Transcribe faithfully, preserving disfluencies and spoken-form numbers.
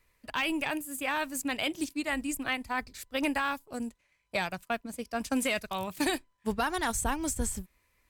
ein ganzes Jahr, bis man endlich wieder an diesem einen Tag springen darf. Und ja, da freut man sich dann schon sehr drauf. Wobei man auch sagen muss, dass